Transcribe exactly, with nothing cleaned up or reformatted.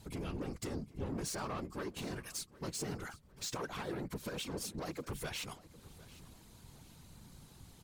Looking on LinkedIn, you'll miss out on great candidates like Sandra. Start hiring professionals like a professional.